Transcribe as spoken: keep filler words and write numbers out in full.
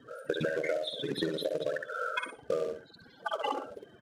there's an echo shots, so you can see what it sounds like. Uh,